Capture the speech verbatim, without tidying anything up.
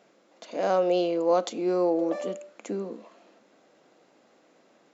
Tell me what you would do.